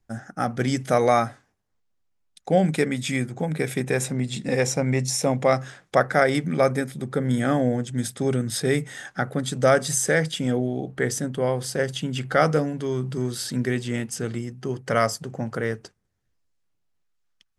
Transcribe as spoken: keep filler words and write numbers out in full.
A brita lá. Como que é medido? Como que é feita essa, medi essa medição para para cair lá dentro do caminhão, onde mistura, não sei, a quantidade certinha, o percentual certinho de cada um do- dos ingredientes ali do traço do concreto.